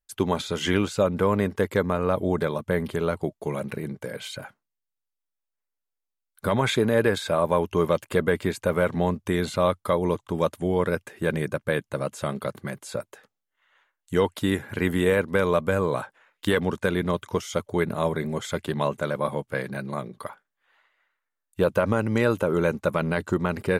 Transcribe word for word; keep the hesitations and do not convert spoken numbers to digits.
istumassa Gilles Sandonin tekemällä uudella penkillä kukkulan rinteessä. Gamashin edessä avautuivat Quebecistä Vermonttiin saakka ulottuvat vuoret ja niitä peittävät sankat metsät. Joki Rivière Bella Bella kiemurteli notkossa kuin auringossa kimalteleva hopeinen lanka. Ja tämän mieltä ylentävän näkymän keskellä